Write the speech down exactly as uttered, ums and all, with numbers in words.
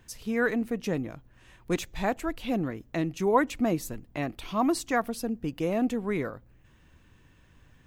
here in Virginia, which Patrick Henry and George Mason and Thomas Jefferson began to rear,